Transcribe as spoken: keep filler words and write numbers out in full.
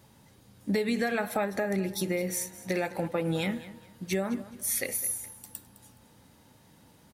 Debido a la falta de liquidez de la compañía, John cesa.